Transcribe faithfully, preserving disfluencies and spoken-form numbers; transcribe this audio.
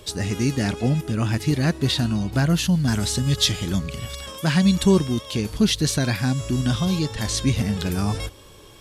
هدیه در قم به راحتی رد بشن و براشون مراسم چهلم گرفتن و همینطور بود که پشت سر هم دونه های تسبیح انقلاب